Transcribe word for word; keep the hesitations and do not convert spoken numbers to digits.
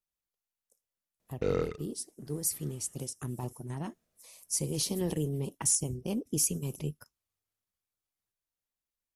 Al primer pis, dues finestres amb balconada segueixen el ritme ascendent i simètric.